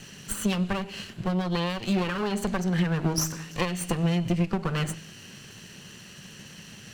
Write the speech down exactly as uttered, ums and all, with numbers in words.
siempre podemos leer y ver, uy, este personaje me gusta, este, me identifico con este.